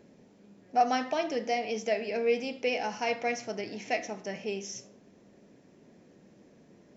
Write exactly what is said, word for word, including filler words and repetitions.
but my point to them is that we already pay a high price for the effects of the haze